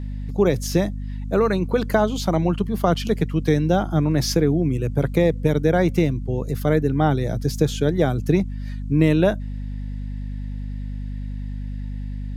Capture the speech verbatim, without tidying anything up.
sicurezze, e allora in quel caso sarà molto più facile che tu tenda a non essere umile, perché perderai tempo e farai del male a te stesso e agli altri nel